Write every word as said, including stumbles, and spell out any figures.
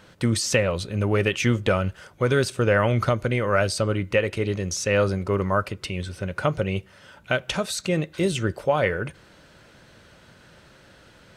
do sales in the way that you've done, whether it's for their own company or as somebody dedicated in sales and go-to-market teams within a company, uh, tough skin is required.